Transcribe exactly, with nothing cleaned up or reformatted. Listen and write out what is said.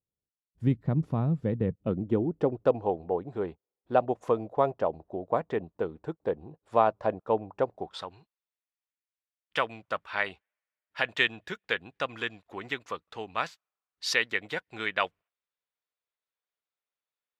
Việc khám phá vẻ đẹp ẩn giấu trong tâm hồn mỗi người là một phần quan trọng của quá trình tự thức tỉnh và thành công trong cuộc sống. Trong tập hai, hành trình thức tỉnh tâm linh của nhân vật Thomas sẽ dẫn dắt người đọc